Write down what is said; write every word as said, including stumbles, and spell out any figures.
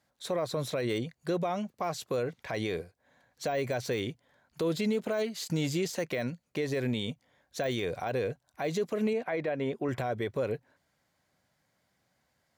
सरासनस्रायै गोबां पासफोर थायो, जाय गासै द'जि निफ्राय स्निजि सेकेन्ड गेजेरनि जायो आरो आयजोफोरनि आयदानि उल्था बेफोर